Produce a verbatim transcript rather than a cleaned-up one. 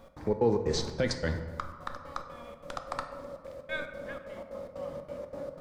We'll pull the list. Thanks, Barry.